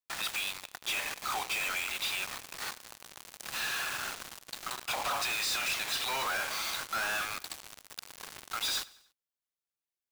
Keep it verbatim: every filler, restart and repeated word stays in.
has been code-generated here. Pop back to Social Explorer. Um, I'm just